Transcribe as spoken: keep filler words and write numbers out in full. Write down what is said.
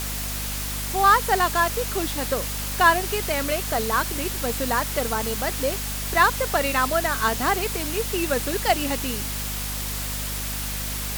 હું આ સલાહકારથી ખુશ હતો કારણ કે તેમણે કલાક દીઠ વસૂલાત કરવાને બદલે પ્રાપ્ત પરિણામોના આધારે તેમની ફી વસૂલ કરી હતી.